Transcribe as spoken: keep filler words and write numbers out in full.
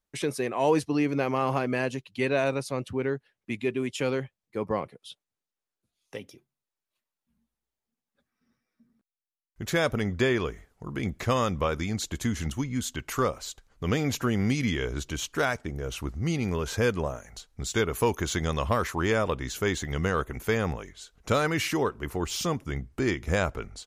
saying always believe in that Mile High Magic. Get at us on Twitter. Be good to each other. Go Broncos. Thank you. It's happening daily. We're being conned by the institutions we used to trust. The mainstream media is distracting us with meaningless headlines instead of focusing on the harsh realities facing American families. Time is short before something big happens.